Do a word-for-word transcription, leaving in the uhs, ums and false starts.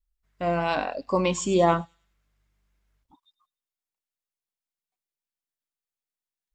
eh, come sia.